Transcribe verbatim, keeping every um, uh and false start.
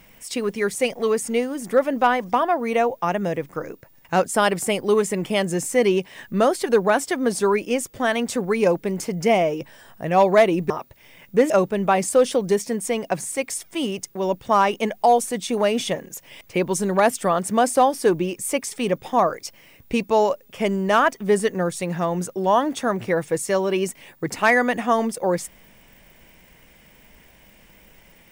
Two with your Saint Louis news, driven by Bomarito Automotive Group. Outside of Saint Louis and Kansas City, most of the rest of Missouri is planning to reopen today, and already up. Business open by social distancing of six feet will apply in all situations. Tables in restaurants must also be six feet apart. People cannot visit nursing homes, long-term care facilities, retirement homes, or